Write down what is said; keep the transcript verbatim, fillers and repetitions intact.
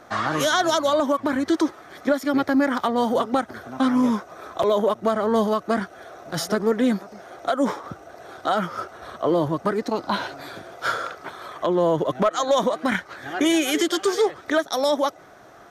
Ya, aduh, aduh, Allahu Akbar, itu tuh. Jelas gak mata merah? Allahu Akbar. Aduh, Allahu Akbar, Allahu Akbar. Astagfirullahaladzim. Aduh. Aduh. Allahu Akbar itu. Ah. Allahu Akbar, Allahu Akbar. Ih, itu tuh tuh tuh. Jelas Allahu Akbar.